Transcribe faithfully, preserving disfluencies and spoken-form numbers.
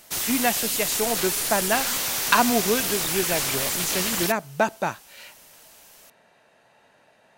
une association de fanas amoureux de vieux avions. Il s'agit de la B A P A.